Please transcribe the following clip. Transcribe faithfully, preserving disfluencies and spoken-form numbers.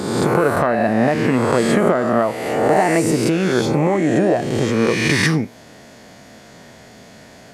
to put a card in that. Next turn you can play two cards in a row. But that makes it dangerous. The more you do that, because you go